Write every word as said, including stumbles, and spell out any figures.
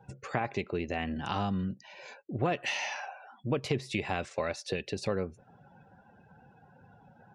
practically then, um, what what tips do you have for us to to sort of